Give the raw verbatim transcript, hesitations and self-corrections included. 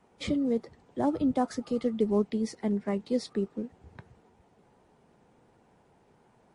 with love-intoxicated devotees and righteous people.